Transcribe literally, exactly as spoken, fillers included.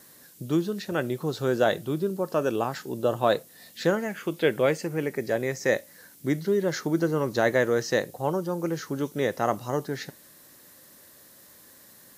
দুইজন সেনা নিখোঁজ হয়ে যায়। দুই দিন পর তাদের লাশ উদ্ধার হয়। সেনার এক সূত্রে ডয়েচে ভেলেকে জানিয়েছে, বিদ্রোহীরা সুবিধাজনক জায়গায় রয়েছে। ঘন জঙ্গলের সুযোগ নিয়ে তারা ভারতীয়